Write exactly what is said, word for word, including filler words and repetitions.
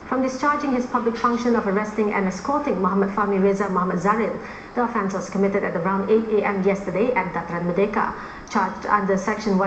from discharging his public function of arresting and escorting Muhammad Fahmi Reza Muhammad Zaril. The offence was committed at around eight A M yesterday at Dataran Merdeka, charged under Section one